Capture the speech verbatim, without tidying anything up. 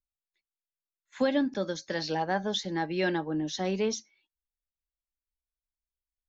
Fueron todos trasladados en avión a Buenos Aires